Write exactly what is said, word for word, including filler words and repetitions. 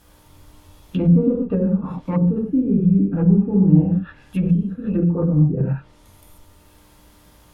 Les électeurs ont aussi élu un nouveau maire du district de Columbia.